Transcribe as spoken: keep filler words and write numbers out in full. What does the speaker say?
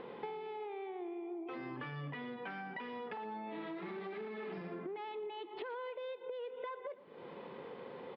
मैंने छोड़ दी सब